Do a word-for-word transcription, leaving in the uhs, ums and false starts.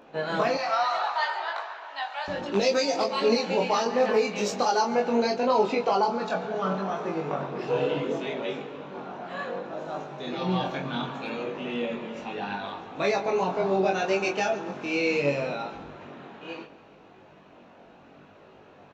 भाई नहीं भाई अब नहीं, भोपाल में भाई जिस तालाब में तुम गए थे ना उसी तालाब में चप्पू मारते मारते गिर पड़ा। भाई अपन वहाँ पे वो बना देंगे क्या ये